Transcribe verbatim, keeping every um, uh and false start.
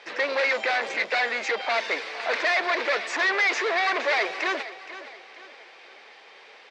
Thing where you're going so you don't lose your puppy. Okay, everybody got two minutes for water break. Good.